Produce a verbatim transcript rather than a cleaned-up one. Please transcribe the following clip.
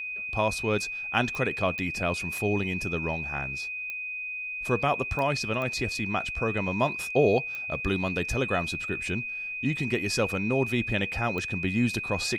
passwords and credit card details from falling into the wrong hands. For about the price of an I T F C Match program a month or a Blue Monday Telegram subscription, you can get yourself a NordVPN account which can be used across